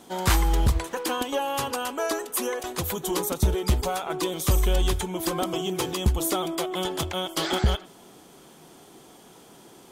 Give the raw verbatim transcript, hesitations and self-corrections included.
Kayana mentie futu nsachere nipa aden so hwe yetu me fona me yin me nimpo sanka